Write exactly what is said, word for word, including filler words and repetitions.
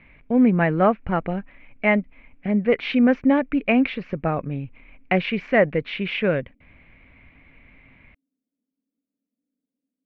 only my love, Papa, and and that she must not be anxious about me, as she said that she should."